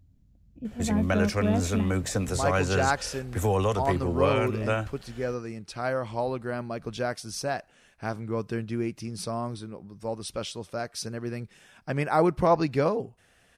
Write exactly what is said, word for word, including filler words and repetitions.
using melatonin and Moog synthesizers before a lot of people were. And, uh, and put together the entire hologram Michael Jackson set. Have him go out there and do eighteen songs and with all the special effects and everything. I mean, I would probably go.